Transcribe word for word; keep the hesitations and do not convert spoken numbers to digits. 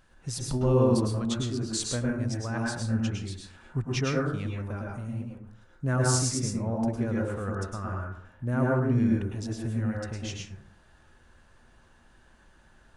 His blows, on which he was expending his last energies, were jerky and without aim, now ceasing altogether for a time, now renewed as if in irritation.